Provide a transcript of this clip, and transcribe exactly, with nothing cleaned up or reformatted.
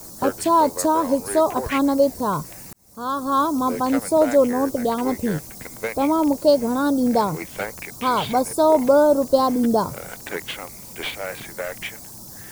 अच्छा अच्छा हिकु सौ अठानवे थिया। हा हा मां पंज सौ जो नोट ॾियांव थी। तव्हां मूंखे घणा ॾींदा? हा ॿ सौ ॿ रुपया ॾींदा।